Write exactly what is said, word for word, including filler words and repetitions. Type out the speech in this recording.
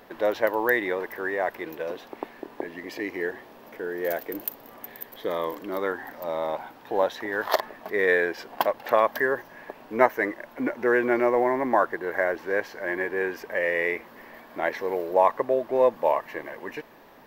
It does have a radio, the Kuryakin does, as you can see here, Kuryakin. So another uh, plus here is up top here. Nothing, there isn't another one on the market that has this, and it is a nice little lockable glove box in it, which is